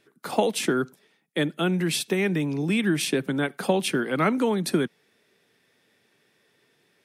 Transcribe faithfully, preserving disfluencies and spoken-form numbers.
culture and understanding leadership in that culture. And I'm going to